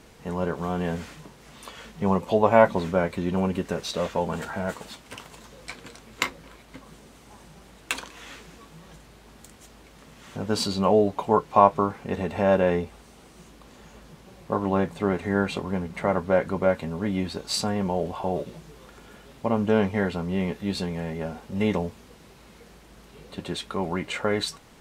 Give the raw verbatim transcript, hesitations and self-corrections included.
and let it run in. You want to pull the hackles back because you don't want to get that stuff all on your hackles. Now this is an old cork popper. It had had a rubber leg through it here, so we're going to try to back, go back and reuse that same old hole. What I'm doing here is I'm using a uh, needle to just go retrace